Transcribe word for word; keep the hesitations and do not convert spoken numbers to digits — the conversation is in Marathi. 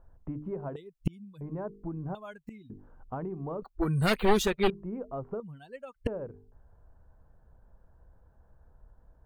तिची हाडे तीन महिन्यात पुन्हा वाढतील आणि मग पुन्हा खेळू शकेल ती, असं म्हणाले डॉक्टर.